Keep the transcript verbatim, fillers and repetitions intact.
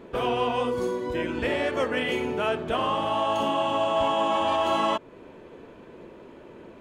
Delivering the dawn.